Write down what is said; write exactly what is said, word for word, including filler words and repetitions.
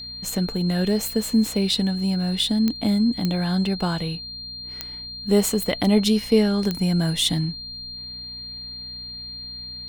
Simply notice the sensation of the emotion in and around your body. This is the energy field of the emotion.